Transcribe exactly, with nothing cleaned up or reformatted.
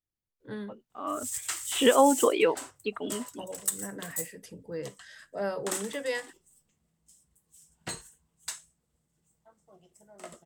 嗯。呃，十欧左右一公斤。哦，那那还是挺贵的。呃，我们这边